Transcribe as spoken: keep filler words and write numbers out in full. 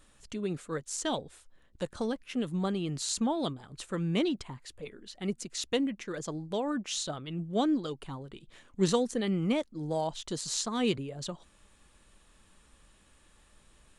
doing for itself, the collection of money in small amounts from many taxpayers and its expenditure as a large sum in one locality results in a net loss to society as a whole.